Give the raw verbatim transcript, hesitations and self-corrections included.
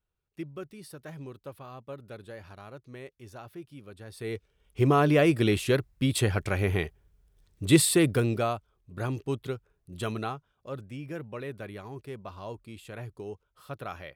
تبتی سطح مرتفع پر درجہ حرارت میں اضافے کی وجہ سے ہمالیائی گلیشیئر پیچھے ہٹ رہے ہیں، جس سے گنگا، برہم پتر، جمنا اور دیگر بڑے دریاؤں کے بہاؤ کی شرح کو خطرہ ہے۔